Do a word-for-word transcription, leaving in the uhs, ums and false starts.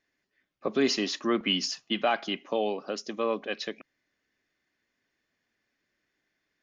Publicis Groupe's Vivaki Pol has developed a technology